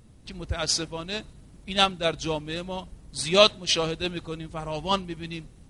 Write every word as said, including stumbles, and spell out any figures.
که متاسفانه اینم در جامعه ما زیاد مشاهده میکنیم، فراوان میبینیم